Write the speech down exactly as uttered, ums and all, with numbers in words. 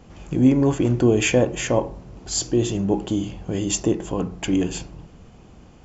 we moved into A shared shop space in Boat Quay where he stayed for three years